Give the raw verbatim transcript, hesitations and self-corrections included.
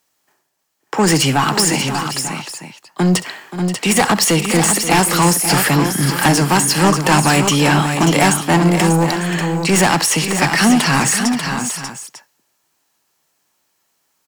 positive Absicht. Und, und diese Absicht gilt es erst rauszufinden. Also was wirkt da bei dir? Und erst wenn du diese Absicht erkannt hast,